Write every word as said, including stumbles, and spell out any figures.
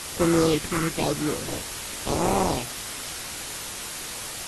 for nearly twenty-five years. Ah.